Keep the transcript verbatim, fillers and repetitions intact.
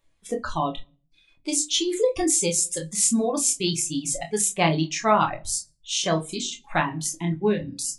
The cod. This chiefly consists of the smaller species of the scaly tribes, shellfish, crabs, and worms.